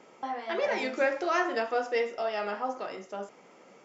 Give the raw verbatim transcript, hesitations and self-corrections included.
I mean like you could have told us in the first place oh ya my house got install